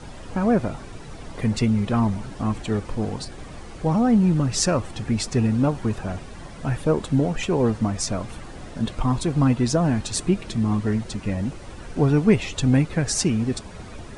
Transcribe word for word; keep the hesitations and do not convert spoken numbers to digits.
However, continued Armand after a pause, while I knew myself to be still in love with her, I felt more sure of myself, and part of my desire to speak to Marguerite again was a wish to make her see that